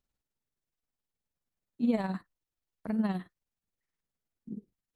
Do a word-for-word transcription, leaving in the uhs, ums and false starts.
Iya, pernah.